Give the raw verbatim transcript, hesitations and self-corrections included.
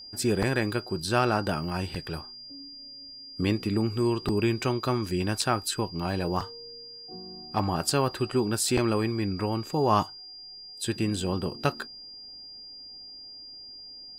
chi reng reng ka kut zala da ngai heklo min tilung nur turin tongkam vina chak chuak ngai lawa ama chawa thutluk na siam lawin min ron fowa chutin zol do tak